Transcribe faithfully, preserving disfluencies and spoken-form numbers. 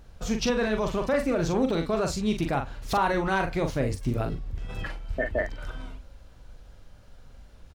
Succede nel vostro festival e soprattutto che cosa significa fare un Archeo Festival?